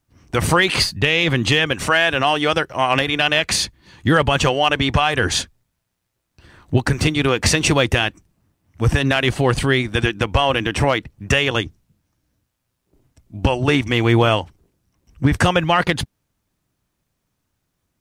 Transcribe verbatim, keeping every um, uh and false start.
The freaks, Dave and Jim and Fred and all you other on eighty-nine X, you're a bunch of wannabe biters. We'll continue to accentuate that within ninety-four point three, the, the, the Bone in Detroit, daily. Believe me, we will. We've come in markets